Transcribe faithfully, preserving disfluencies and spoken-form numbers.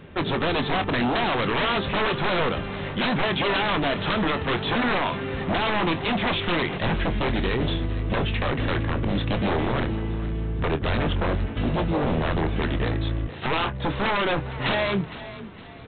This event is happening now at Ross Kelly Toyota. You've had your eye on that Tundra for too long. Now only interest-free. After thirty days, most charge card companies give you a warning. But at Diners Club, we give you another thirty days. Flock to Florida. Hey!